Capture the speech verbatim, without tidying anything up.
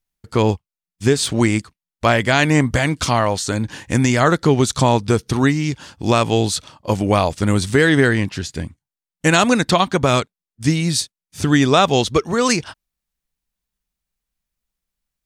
this week by a guy named Ben Carlson, and the article was called The Three Levels of Wealth, and it was very, very interesting. And I'm going to talk about these three levels, but really